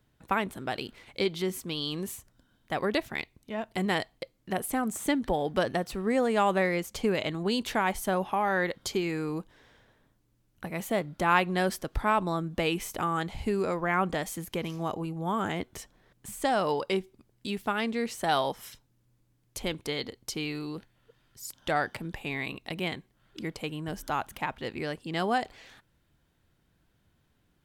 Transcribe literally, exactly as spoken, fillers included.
find somebody. It just means that we're different. Yep. And that that sounds simple, but that's really all there is to it. And we try so hard to, like I said, diagnose the problem based on who around us is getting what we want. So if you find yourself tempted to start comparing, again, you're taking those thoughts captive. You're like, you know what?